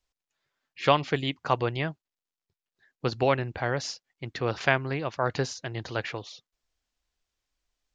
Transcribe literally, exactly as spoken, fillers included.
Jean-Philippe Carbonnier was born in Paris into a family of artists and intellectuals.